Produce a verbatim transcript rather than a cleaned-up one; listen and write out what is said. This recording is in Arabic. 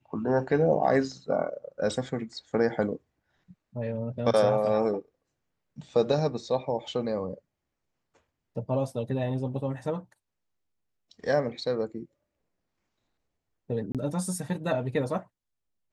كلية كده وعايز أسافر سفرية حلوة. ايوه انا كمان بصراحه فعلا. ف... فدهب الصراحة وحشاني أوي يعني. طب خلاص لو كده يعني ظبط من حسابك. اعمل حساب أكيد. طب انت اصلا سافرت ده قبل كده صح؟